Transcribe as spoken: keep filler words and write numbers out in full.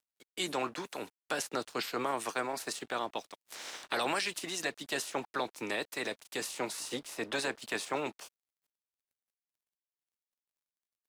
et dans le doute, on passe notre chemin, vraiment, c'est super important. Alors moi, j'utilise l'application PlanteNet et l'application Seek, ces deux applications.